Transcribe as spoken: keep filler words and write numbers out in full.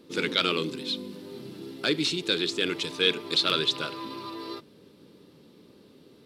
cercana a Londres. Hay visitas este anochecer en sala de estar.